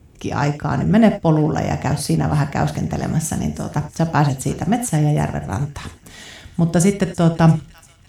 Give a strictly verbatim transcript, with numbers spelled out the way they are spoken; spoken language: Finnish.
aikaa, niin mene polulle ja käy siinä vähän käyskentelemässä, niin tuota, sä pääset siitä metsään ja järven rantaan. Mutta sitten tuota,